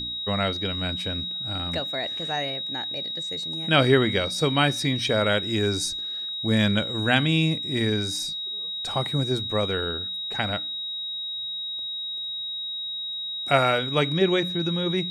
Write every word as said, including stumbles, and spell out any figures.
one I was going to mention. Um, go for it, because I have not made a decision yet. No, here we go. So my scene shout out is when Remy is talking with his brother kind of uh, like midway through the movie.